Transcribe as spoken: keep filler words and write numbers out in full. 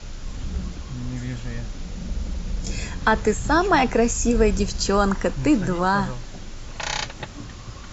Не вижу я. А ты самая красивая девчонка, ты два.